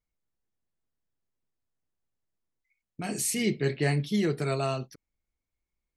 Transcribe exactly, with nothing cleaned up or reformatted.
Ma sì, perché anch'io, tra l'altro,